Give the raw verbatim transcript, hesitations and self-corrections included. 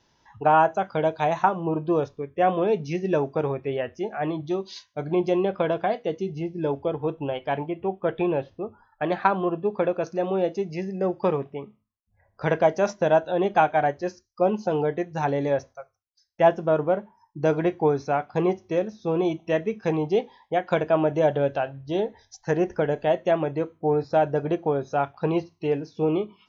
गाळाचा खडक आहे हा मृदू असतो, त्यामुळे झीज लवकर होते याची, आणि जो अग्निजन्य खडक आहे त्याची झीज लवकर होत नाही, कारण की तो कठीण असतो आणि हा मृदू खडक असल्यामुळे याची झीज लवकर होते. खडकाच्या स्तरात अनेक आकाराचे कण संघटित झालेले असतात. त्याचबरोबर दगडी कोळसा, खनिज तेल, सोने इत्यादी खनिजे या खडकामध्ये आढळतात. जे स्तरित खडक आहे त्यामध्ये कोळसा, दगडी कोळसा, खनिज तेल, सोने